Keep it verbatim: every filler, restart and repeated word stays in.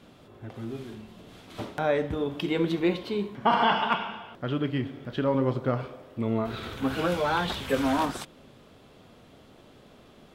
É coisa dele. Ah, Edu, queria me divertir. Ajuda aqui, a tirar o negócio do carro. Não lá. Uma cama elástica, nossa.